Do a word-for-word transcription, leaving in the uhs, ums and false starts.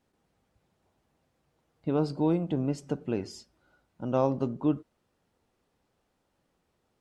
He was going to miss the place, and all the good